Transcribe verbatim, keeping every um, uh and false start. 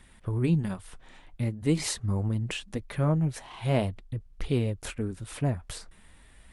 Sure enough, at this moment the colonel's head appeared through the flaps.